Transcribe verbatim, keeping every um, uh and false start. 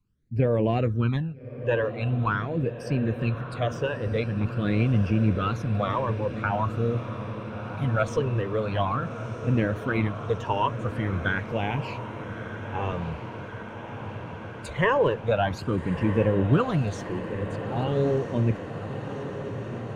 there are a lot of women that are in WoW that seem to think that Tessa and David McLean and Jeannie Buss and WoW are more powerful in wrestling than they really are, and they're afraid to talk for fear of backlash. Um, talent that I've spoken to that are willing to speak, and it's all on the